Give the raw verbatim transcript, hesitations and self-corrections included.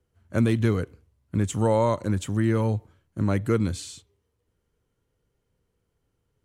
And they do it. And it's raw and it's real. And my goodness.